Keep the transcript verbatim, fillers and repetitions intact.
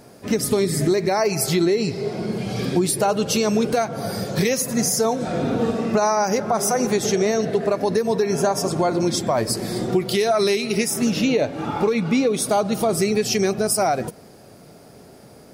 Questões legais, de lei, o Estado tinha muita restrição para repassar investimento, para poder modernizar essas guardas municipais, porque a lei restringia, proibia o Estado de fazer investimento nessa área.